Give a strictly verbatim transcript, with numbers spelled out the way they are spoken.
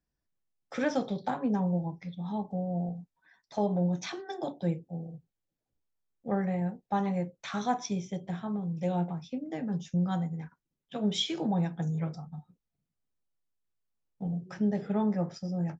그래서 더 땀이 난 것 같기도 하고 더 뭔가 참는 것도 있고 원래 만약에 다 같이 있을 때 하면 내가 막 힘들면 중간에 그냥 쪼금 쉬고 막 약간 이러잖아. 어 근데 그런 게 없어서 약